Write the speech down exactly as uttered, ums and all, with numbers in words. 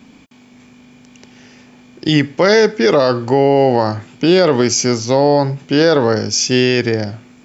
ип пирогова первый сезон первая серия